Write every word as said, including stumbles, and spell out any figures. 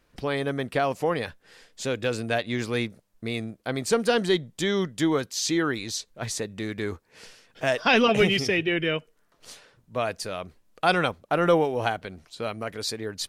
playing them in California. So doesn't that usually mean, I mean, sometimes they do do a series. I said do-do. At, I love when you say do-do. But um, I don't know. I don't know what will happen. So I'm not going to sit here and